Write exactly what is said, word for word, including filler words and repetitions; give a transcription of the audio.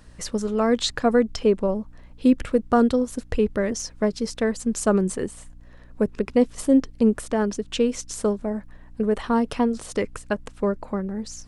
This was a large covered table, heaped with bundles of papers, registers and summonses, with magnificent inkstands of chased silver, and with high candlesticks at the four corners.